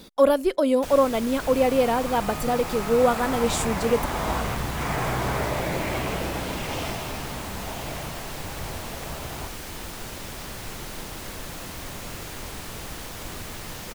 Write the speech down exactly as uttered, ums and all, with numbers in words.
Ũrathi ũyũ ũronania ũrĩa rĩera rĩrambatĩra rĩkĩgũaga na gĩcunjĩ gĩta